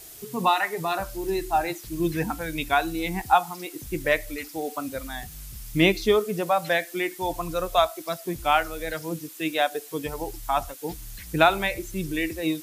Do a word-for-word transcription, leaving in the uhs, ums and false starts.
दोस्तों बारह के बारह पूरे सारे स्क्रूज यहाँ पे निकाल लिए हैं। अब हमें इसकी बैक प्लेट को ओपन करना है। मेक श्योर कि जब आप बैक प्लेट को ओपन करो तो आपके पास कोई कार्ड वगैरह हो जिससे कि आप इसको जो है वो उठा सको। फिलहाल मैं इसी ब्लेड का यूज